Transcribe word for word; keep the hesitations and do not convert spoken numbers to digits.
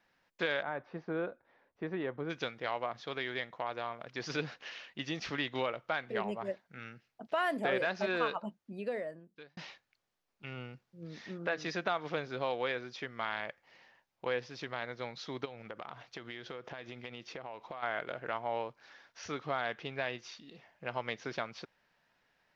对，哎，其实其实也不是整条吧，说的有点夸张了，就是已经处理过了半条吧。对那个嗯，对，半条也但是太大了，一个人。对，嗯，嗯嗯但其实大部分时候我也是去买，我也是去买那种速冻的吧，就比如说他已经给你切好块了，然后四块拼在一起，然后每次想吃。